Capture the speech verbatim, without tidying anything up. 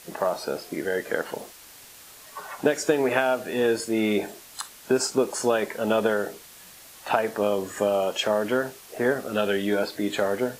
process. Be very careful. Next thing we have is the, this looks like another type of uh, charger here, another U S B charger.